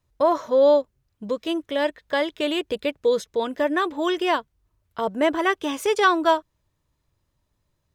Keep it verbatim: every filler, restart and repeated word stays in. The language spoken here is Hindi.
ओहो! बुकिंग क्लर्क कल के लिए टिकट पोस्टपोन करना भूल गया। अब मैं भला कैसे जाऊँगा?